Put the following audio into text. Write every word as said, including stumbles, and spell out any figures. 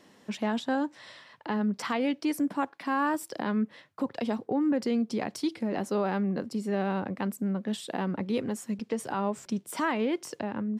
Recherche. Ähm, teilt diesen Podcast, ähm, guckt euch auch unbedingt die Artikel, also ähm, diese ganzen ähm, Ergebnisse gibt es auf die Zeit, ähm,